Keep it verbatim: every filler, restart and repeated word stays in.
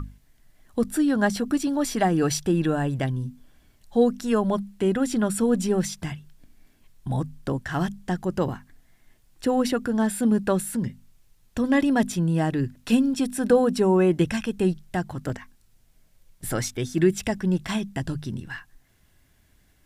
おつゆが食事ごしらえをしている間にほうきを持って路地の掃除をしたり、もっと変わったことは朝食が済むとすぐ隣町にある剣術道場へ出かけていったことだ。そして昼近くに帰った時には